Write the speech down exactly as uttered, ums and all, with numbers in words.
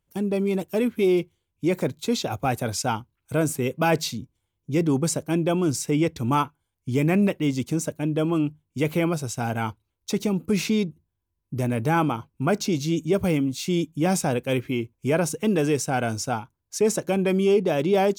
ƙandami na ƙarfe ya karce shi a fatarsa. Ransa ya ɓaci, ya dubi saƙandamin sai ya tuma, ya nannaɗe jikin saƙandamin ya kai masa sara. Cikin fushi da nadama, maciji ya fahimci ya sari ƙarfe, ya rasa inda zai sa ransa. Sai saƙandami ya yi dariya ya